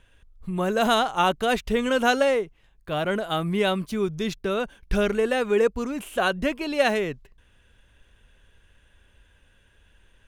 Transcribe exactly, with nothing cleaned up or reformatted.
मला आकाश ठेंगणं झालंय, कारण आम्ही आमची उद्दिष्टं ठरलेल्या वेळेपूर्वीच साध्य केली आहेत.